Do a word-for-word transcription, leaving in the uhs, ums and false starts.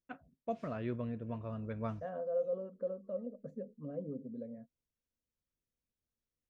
Apa Melayu bang itu bang kangen beng bang? Ya kalau kalau kalau tahunya pasti Melayu tuh bilangnya.